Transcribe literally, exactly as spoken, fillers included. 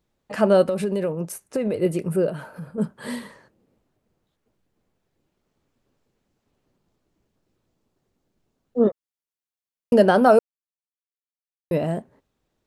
看到的都是那种最美的景色。嗯，那个南岛幼儿园，